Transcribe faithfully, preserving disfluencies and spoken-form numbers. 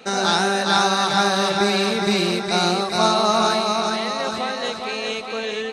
على حبيبك